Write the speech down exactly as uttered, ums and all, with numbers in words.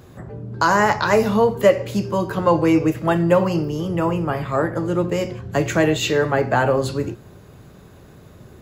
I, I hope that people come away with one, knowing me, knowing my heart a little bit. I try to share my battles with